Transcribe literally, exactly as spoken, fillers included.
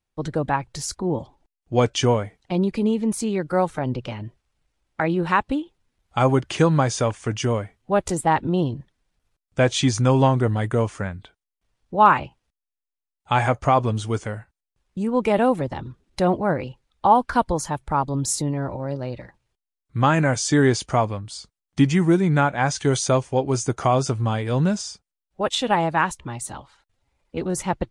to go back to school. What joy! And you can even see your girlfriend again. Are you happy? I would kill myself for joy. What does that mean? That she's no longer my girlfriend. Why? I have problems with her. You will get over them, don't worry. All couples have problems sooner or later. Mine are serious problems. Did you really not ask yourself what was the cause of my illness? What should I have asked myself? It was hepatitis.